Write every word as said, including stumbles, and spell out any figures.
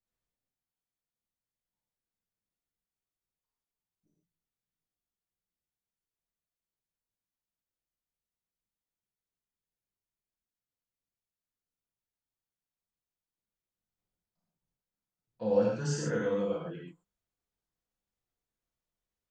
Oh, esta sí recuerdo la película.